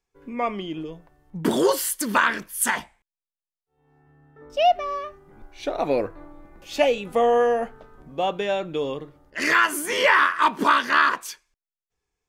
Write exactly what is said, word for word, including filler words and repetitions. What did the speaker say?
Mamilo. Brustwarze. Shiba. Shavor. Shaver. Barbeador. Rasierapparat.